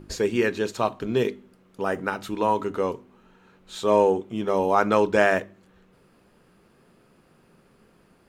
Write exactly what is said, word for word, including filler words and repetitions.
Say he had just talked to Nick like not too long ago. So, you know, I know that